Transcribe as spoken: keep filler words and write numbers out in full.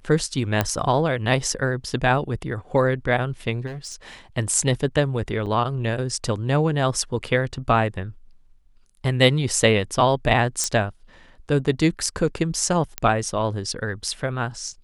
First you mess all our nice herbs about with your horrid brown fingers, and sniff at them with your long nose till no one else will care to buy them. And then you say it's all bad stuff, though the Duke's cook himself buys all his herbs from us.